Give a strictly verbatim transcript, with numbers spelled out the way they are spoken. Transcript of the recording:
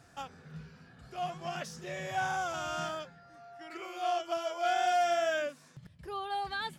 To właśnie ja! Królowa łez! Królowa